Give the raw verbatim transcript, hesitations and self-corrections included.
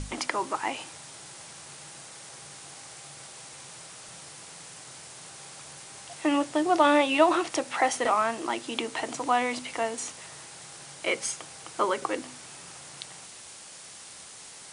to go by. And with liquid liner, you don't have to press it on like you do pencil liners because it's a liquid.